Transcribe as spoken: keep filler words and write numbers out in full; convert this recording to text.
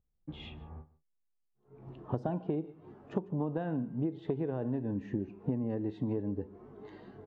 Hasankeyf çok modern bir şehir haline dönüşüyor yeni yerleşim yerinde.